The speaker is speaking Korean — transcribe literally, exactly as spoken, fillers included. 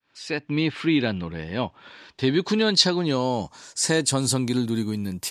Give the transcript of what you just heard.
Set Me Free란 노래예요. 데뷔 구 년 차군요. 새 전성기를 누리고 있는